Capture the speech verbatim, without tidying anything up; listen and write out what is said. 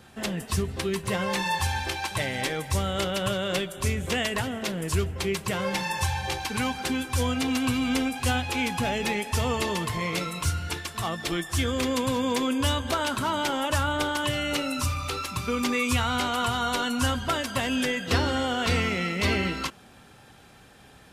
छुप जा ए वक्त जरा रुक जा, रुख उनका इधर को है, अब क्यों न बहार आए, दुनिया न बदल जाए।